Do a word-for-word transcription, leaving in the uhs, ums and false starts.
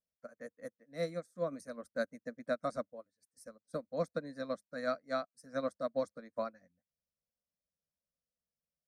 Et, et, ne ei ole Suomi-selostajat, niiden pitää tasapuolisesti selostaa. Se on Bostonin selostaja ja se selostaa Bostonin faneille.